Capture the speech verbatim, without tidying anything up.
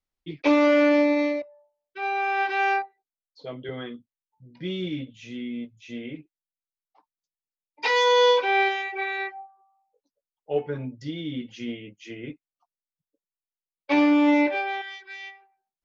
So I'm doing B, G, G, open D, G, G,